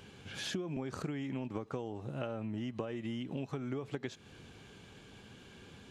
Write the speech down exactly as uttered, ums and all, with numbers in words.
so mooi groei en ontwikkel um, hier by die ongelooflike